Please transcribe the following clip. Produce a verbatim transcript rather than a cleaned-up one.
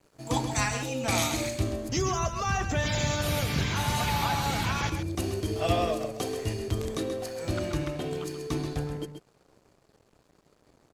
Cocaína. You are my friend. Uh,